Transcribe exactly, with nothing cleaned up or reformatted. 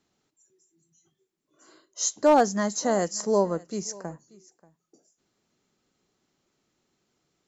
что означает слово писька